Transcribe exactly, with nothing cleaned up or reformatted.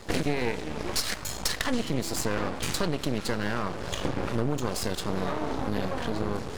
되게 착한 느낌이 있었어요. 첫 느낌 있잖아요. 너무 좋았어요, 저는. 네, 그래서